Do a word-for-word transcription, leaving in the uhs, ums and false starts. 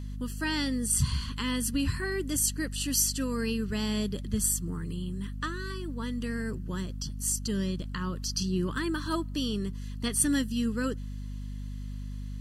Well, friends, as we heard the scripture story read this morning, I wonder what stood out to you. I'm hoping that some of you wrote